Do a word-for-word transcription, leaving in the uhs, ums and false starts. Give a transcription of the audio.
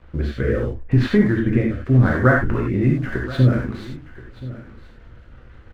Miss Vale. His fingers began to fly rapidly in intricate circles.